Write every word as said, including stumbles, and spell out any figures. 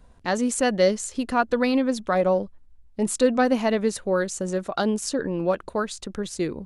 As he said this, he caught the rein of his bridle and stood by the head of his horse as if uncertain what course to pursue.